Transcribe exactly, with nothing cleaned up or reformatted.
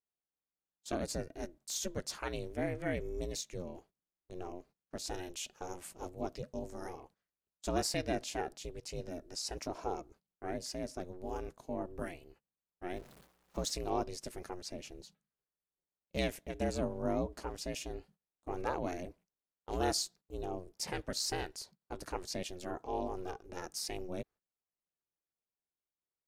So it's a, a super tiny, very, very minuscule, you know, percentage of, of what the overall. So let's say that ChatGPT, the, the central hub, right? Say it's like one core brain, right? Hosting all these different conversations. If if there's a rogue conversation going that way, unless, you know, ten percent of the conversations are all on that, that same wave,